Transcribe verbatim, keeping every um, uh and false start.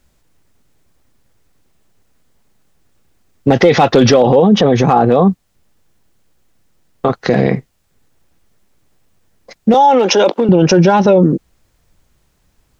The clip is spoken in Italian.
Ma te hai fatto il gioco? Ci hai mai giocato? Ok. No, non c'ho, appunto, non ci ho giocato.